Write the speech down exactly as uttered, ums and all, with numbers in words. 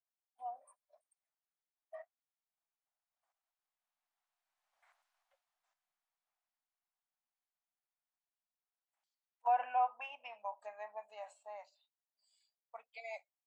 Por lo mínimo que debes de hacer, porque